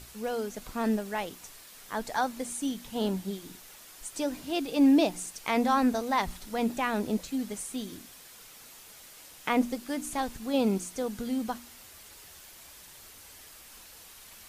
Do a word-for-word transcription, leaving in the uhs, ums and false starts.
rose upon the right, out of the sea came he, still hid in mist, and on the left went down into the sea. And the good south wind still blew by